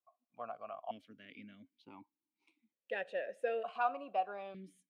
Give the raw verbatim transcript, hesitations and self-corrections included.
we're not going to offer that, you know, so. Gotcha. So how many bedrooms